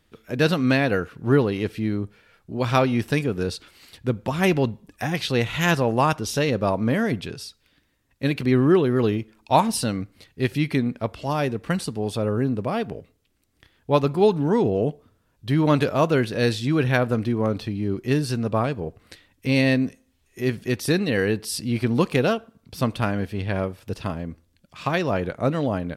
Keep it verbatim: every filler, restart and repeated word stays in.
It doesn't matter, really, if you how you think of this. The Bible actually has a lot to say about marriages. And it can be really, really awesome if you can apply the principles that are in the Bible. Well, the golden rule, do unto others as you would have them do unto you, is in the Bible. And if it's in there, it's you can look it up sometime if you have the time. Highlight it, underline it,